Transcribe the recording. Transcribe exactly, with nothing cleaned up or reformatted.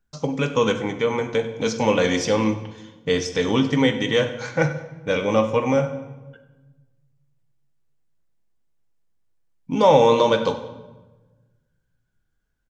completo, definitivamente. Es como la edición, este, Ultimate, diría, de alguna forma. No, no me tocó.